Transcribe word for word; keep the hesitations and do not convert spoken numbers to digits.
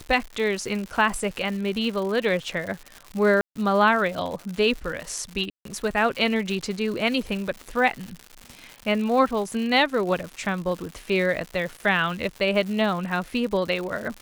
specters in classic and medieval literature were malarial, vaporous beings without energy to do anything but threaten, and mortals never would have trembled with fear at their frown if they had known how feeble they were.